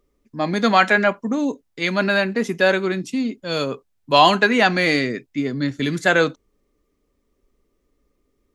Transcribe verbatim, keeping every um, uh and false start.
మమ్మీతో మాట్లాడినప్పుడు ఏమన్నదంటే 'సితార' గురించి ఆహ్, బావుంటది. ఆమె తి ఆమె ఫిల్మ్ స్టార్ అవుతు